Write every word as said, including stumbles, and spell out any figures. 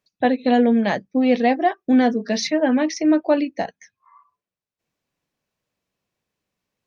perquè l'alumnat pugui rebre una educació de màxima qualitat.